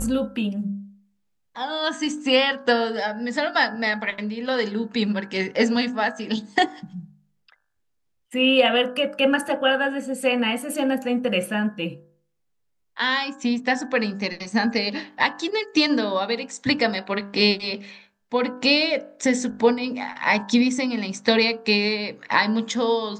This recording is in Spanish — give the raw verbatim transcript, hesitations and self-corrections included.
Lupin. Oh, sí, es cierto. A mí solo me, me aprendí lo de looping porque es muy fácil. Sí, a ver, ¿qué, qué más te acuerdas de esa escena? Esa escena está interesante. Ay, sí, está súper interesante. Aquí no entiendo. A ver, explícame, por qué, por qué se supone, aquí dicen en la historia que hay muchos